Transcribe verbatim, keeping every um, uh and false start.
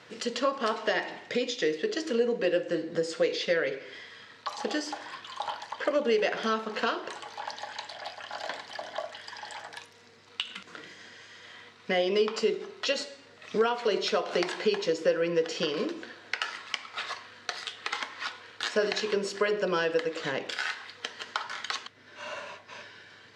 to top up that peach juice with just a little bit of the, the sweet sherry. So just probably about half a cup. Now you need to just roughly chop these peaches that are in the tin so that you can spread them over the cake.